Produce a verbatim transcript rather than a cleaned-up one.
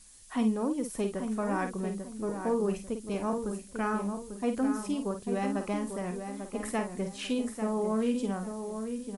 I know you say that for argument that you always take the opposite ground. I don't see what you have against her, except that she is so original.